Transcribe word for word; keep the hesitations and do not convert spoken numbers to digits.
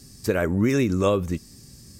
that I really love the